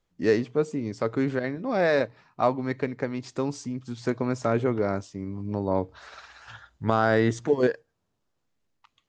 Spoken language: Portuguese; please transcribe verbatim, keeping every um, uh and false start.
E aí, tipo assim, só que o Ivern não é algo mecanicamente tão simples pra você começar a jogar, assim, no LoL. Mas, pô,